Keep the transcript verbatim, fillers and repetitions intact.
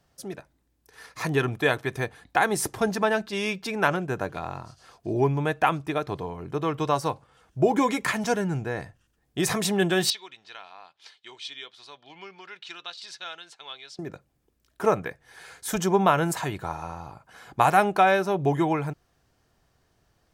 습니다. 한여름 뙤약볕에 땀이 스펀지 마냥 찍찍 나는 데다가 온몸에 땀띠가 도돌도돌 돋아서 목욕이 간절했는데 이 삼십 년 전 시골인지라 욕실이 없어서 물물물을 길어다 씻어야 하는 상황이었습니다. 그런데 수줍음 많은 사위가 마당가에서 목욕을 한